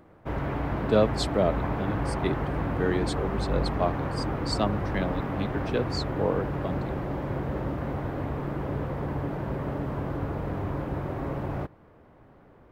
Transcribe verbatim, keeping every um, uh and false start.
Dove sprouted unescaped from various oversized pockets, some trailing handkerchiefs or bunting.